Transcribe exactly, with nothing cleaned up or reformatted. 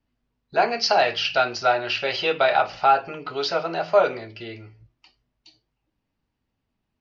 Lange Zeit stand seine Schwäche bei Abfahrten größeren Erfolgen entgegen.